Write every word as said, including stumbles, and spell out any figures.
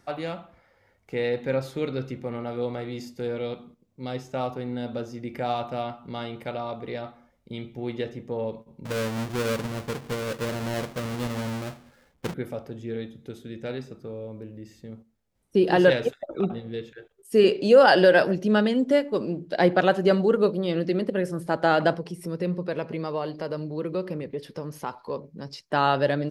Italia, che per assurdo tipo non avevo mai visto, ero mai stato in Basilicata, mai in Calabria, in Puglia tipo beh, un giorno perché era morta mia nonna, per cui ho fatto il giro di tutto il sud Italia, è stato bellissimo. Sì, Tu allora sei al sud io, Italia invece? sì, io allora ultimamente co- hai parlato di Amburgo, quindi mi è venuto in mente perché sono stata da pochissimo tempo per la prima volta ad Amburgo, che mi è piaciuta un sacco, una città veramente